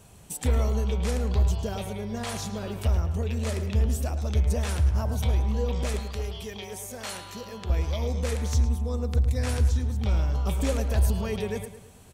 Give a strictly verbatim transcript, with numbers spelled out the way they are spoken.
This girl in the winter of two thousand nine, she mighty fine, pretty lady, made me stop on the dime. I was waiting, little baby didn't give me a sign. Couldn't wait, oh baby, she was one of a kind, she was mine. I feel like that's the way that it's